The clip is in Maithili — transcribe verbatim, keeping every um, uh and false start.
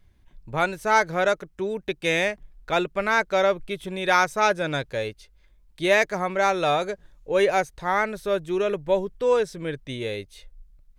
भनसाघरक टूटकेँ कल्पना करब किछु निराशाजनक अछि, किएक हमरा लग ओहि स्थानसँ जुड़ल बहुतो स्मृति अछि।